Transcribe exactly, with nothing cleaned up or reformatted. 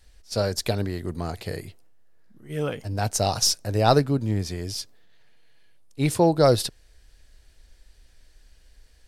So it's going to be a good marquee. Really? And that's us. And the other good news is, if all goes to